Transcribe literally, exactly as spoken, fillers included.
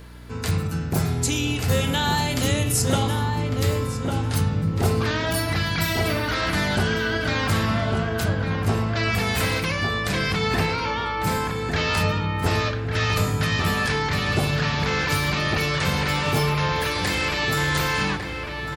Tief hinein ins Loch.